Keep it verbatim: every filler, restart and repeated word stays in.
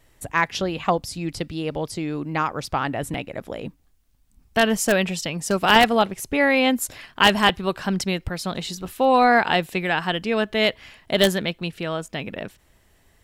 actually helps you to be able to not respond as negatively. That is so interesting. So if I have a lot of experience, I've had people come to me with personal issues before, I've figured out how to deal with it, it doesn't make me feel as negative.